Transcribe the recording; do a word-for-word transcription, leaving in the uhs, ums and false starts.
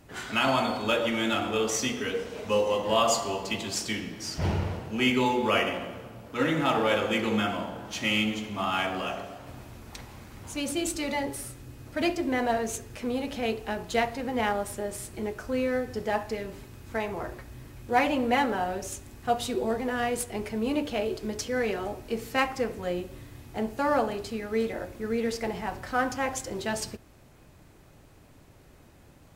And I wanted to let you in on a little secret about what law school teaches students. Legal writing. Learning how to write a legal memo changed my life. So you see, students, predictive memos communicate objective analysis in a clear, deductive framework. Writing memos helps you organize and communicate material effectively and thoroughly to your reader. Your reader's going to have context and justification.